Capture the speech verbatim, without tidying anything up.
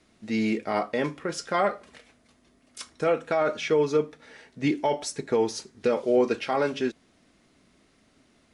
the uh, Empress card. Third card shows up the obstacles the, or the challenges